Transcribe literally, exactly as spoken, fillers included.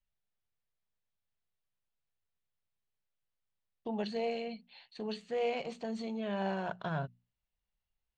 Su merced, su merced está enseñada a...